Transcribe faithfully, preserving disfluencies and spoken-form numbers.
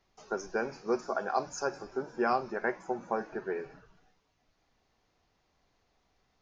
Der Präsident wird für eine Amtszeit von fünf Jahren direkt vom Volk gewählt.